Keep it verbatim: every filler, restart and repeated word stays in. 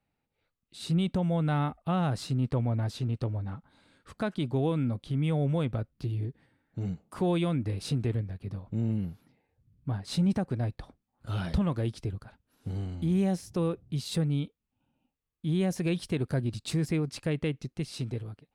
死にともな、ああ死にともな死にともな、深きご恩の君を思えばっていう句を読んで死んでるんだけど、うん、まあ死にたくないと、はい、殿が生きてるから、うん、家康と一緒に家康が生きてる限り忠誠を誓いたいって言って死んでるわけ。